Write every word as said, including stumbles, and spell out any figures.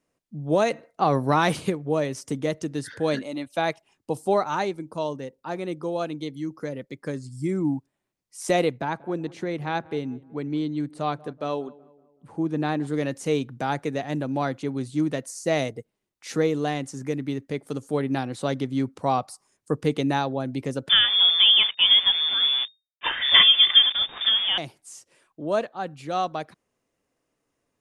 what a ride it was to get to this point. And in fact, before I even called it, I'm going to go out and give you credit because you said it back when the trade happened, when me and you talked about who the Niners were going to take back at the end of March. It was you that said Trey Lance is going to be the pick for the 49ers. So I give you props for picking that one because of what a job by